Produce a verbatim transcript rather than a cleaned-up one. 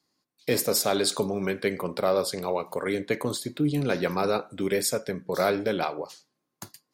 Estas sales comúnmente encontradas en agua corriente constituyen la llamada dureza temporal del agua.